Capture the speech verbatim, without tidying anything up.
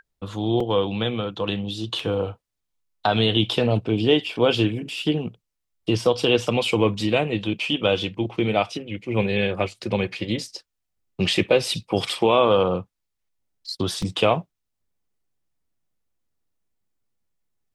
Bravoure, euh, ou même dans les musiques euh, américaines un peu vieilles, tu vois, j'ai vu le film qui est sorti récemment sur Bob Dylan et depuis, bah, j'ai beaucoup aimé l'artiste, du coup, j'en ai rajouté dans mes playlists. Donc, je sais pas si pour toi, euh, c'est aussi le cas.